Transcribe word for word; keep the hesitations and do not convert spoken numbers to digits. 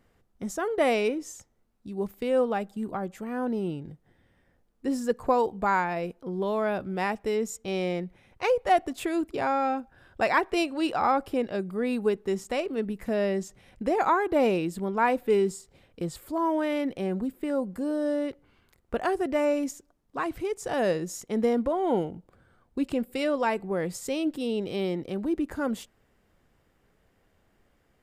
And some days you will feel like you are drowning. This is a quote by Laura Mathis, and ain't that the truth, y'all? Like, I think we all can agree with this statement, because there are days when life is is flowing and we feel good, but other days life hits us and then boom, we can feel like we're sinking and, and we become sh-